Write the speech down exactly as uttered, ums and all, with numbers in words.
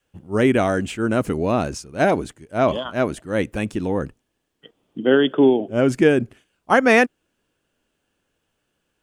radar, and sure enough, it was. So that was good. Oh, yeah. That was great. Thank you, Lord. Very cool. That was good. All right, man.